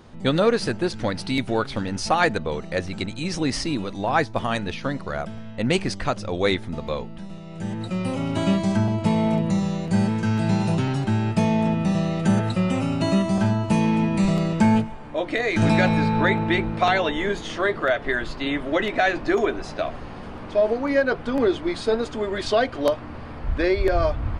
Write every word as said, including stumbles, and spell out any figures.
You'll notice at this point Steve works from inside the boat, as he can easily see what lies behind the shrink wrap and make his cuts away from the boat. Okay, we've got this great big pile of used shrink wrap here, Steve. What do you guys do with this stuff? So what we end up doing is we send this to a recycler. They uh,